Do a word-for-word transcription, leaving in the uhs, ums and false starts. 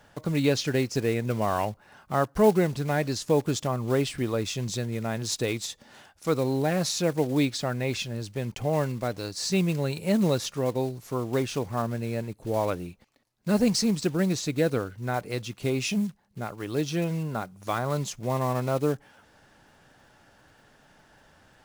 Welcome to Yesterday, Today, and Tomorrow. Our program tonight is focused on race relations in the United States. For the last several weeks, our nation has been torn by the seemingly endless struggle for racial harmony and equality. Nothing seems to bring us together, not education, not religion, not violence one on another.